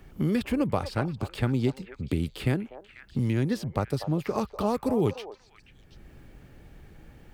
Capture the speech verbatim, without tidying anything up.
مےٚ چھنہٕ باسان بہٕ کھیمہٕ ییٚتہ بیٚیہ کھٮ۪ن۔ میٲنس بتس منٛز چھ اکھ کاکروچ۔